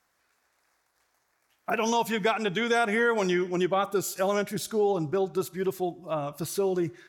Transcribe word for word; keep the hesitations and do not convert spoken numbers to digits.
I don't know if you've gotten to do that here when you when you bought this elementary school and built this beautiful uh, facility,